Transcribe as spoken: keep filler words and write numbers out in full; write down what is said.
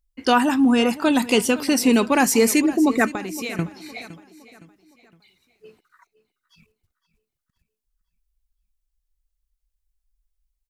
todas las mujeres con las que él se obsesionó, por así decirlo, como que aparecieron.